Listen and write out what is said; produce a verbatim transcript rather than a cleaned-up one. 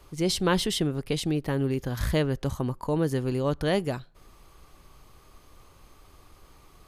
אז יש משהו שמבקש מאיתנו להתרחב לתוך המקום הזה ולראות רגע.